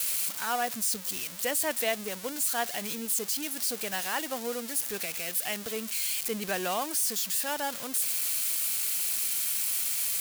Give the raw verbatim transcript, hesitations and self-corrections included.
Arbeiten zu gehen. Deshalb werden wir im Bundesrat eine Initiative zur Generalüberholung des Bürgergelds einbringen, denn die Balance zwischen Fördern und